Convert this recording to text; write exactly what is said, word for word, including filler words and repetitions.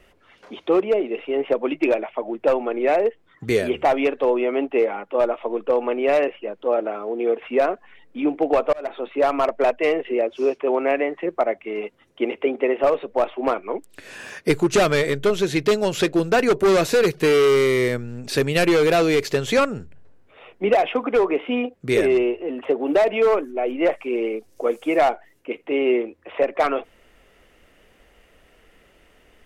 Historia y de Ciencia Política de la Facultad de Humanidades. Bien. Y está abierto obviamente a toda la Facultad de Humanidades y a toda la universidad y un poco a toda la sociedad marplatense y al sudeste bonaerense para que quien esté interesado se pueda sumar, ¿no? Escúchame, entonces si tengo un secundario, ¿puedo hacer este seminario de grado y extensión? Mira, yo creo que sí. Bien. Eh, el secundario, la idea es que cualquiera que esté cercano